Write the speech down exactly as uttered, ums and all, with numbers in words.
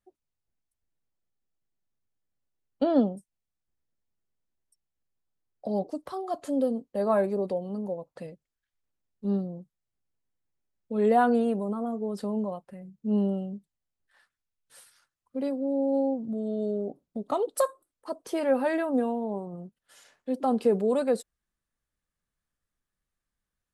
응. 어, 쿠팡 같은 데는 내가 알기로도 없는 것 같아. 음. 물량이 무난하고 좋은 것 같아. 음. 그리고 뭐, 뭐 깜짝 파티를 하려면 일단 걔 모르게